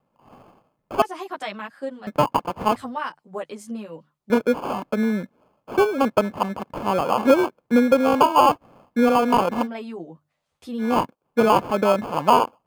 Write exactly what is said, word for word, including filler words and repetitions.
ก็จะให้เข้าใจมากขึ้นเหมือนคำว่า what is new what is happening ซึ่งมันเป็นคำทักทายแหละว่าเฮ้ยมึงเป็นไงบ้างวะมีอะไรใหม่ทำอะไรอยู่ทีนี้เนี่ยเวลาเขาโดนถามว่า